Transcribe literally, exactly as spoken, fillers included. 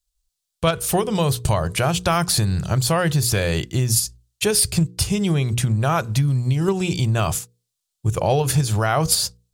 But for the most part, Josh Doctson, I'm sorry to say, is just continuing to not do nearly enough with all of his routes